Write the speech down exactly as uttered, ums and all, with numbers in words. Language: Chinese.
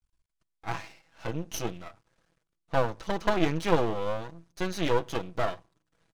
哎，很准啊！哦，偷偷研究我，真是有准到。